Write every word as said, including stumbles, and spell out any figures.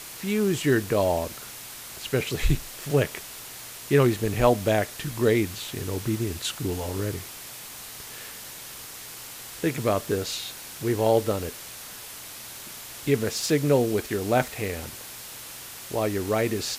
fuse your dog, especially Flick. You know, he's been held back two grades in obedience school already. Think about this. We've all done it. Give a signal with your left hand while your right is